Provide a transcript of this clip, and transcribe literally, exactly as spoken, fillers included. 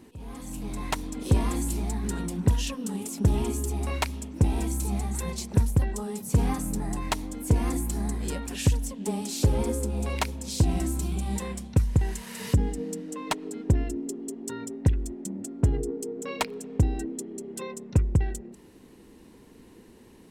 Если, если мы не можем быть вместе, вместе, значит нам с тобой тесно, тесно. Я прошу тебя, исчезни, исчезни.